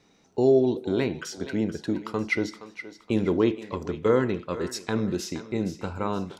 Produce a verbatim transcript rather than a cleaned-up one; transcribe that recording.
All links between the two countries in the wake of the burning of its embassy in Tehran